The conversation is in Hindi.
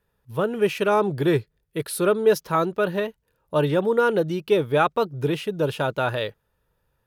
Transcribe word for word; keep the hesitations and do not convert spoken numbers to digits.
वन विश्राम गृह एक सुरम्य स्थान पर है और यमुना नदी के व्यापक दृश्य दर्शाता है।